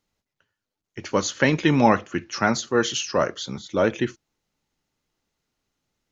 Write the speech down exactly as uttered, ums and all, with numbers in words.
It was faintly marked with transverse stripes and slightly